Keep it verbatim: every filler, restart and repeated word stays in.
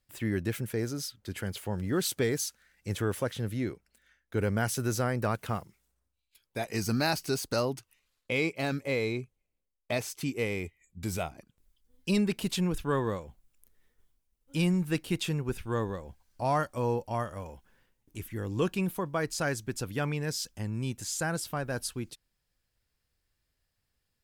through your different phases to transform your space into a reflection of you. Go to amasta design dot com. That is Amasta, spelled A M A S T A design. In the Kitchen with Roro. In the Kitchen with Roro. R O R O. If you're looking for bite-sized bits of yumminess and need to satisfy that sweet